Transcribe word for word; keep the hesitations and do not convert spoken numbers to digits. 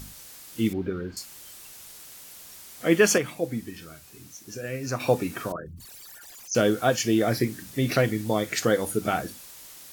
evildoers. Oh, he does say hobby vigilantes. It's a, it is a hobby crime. So actually, I think me claiming Mike straight off the bat is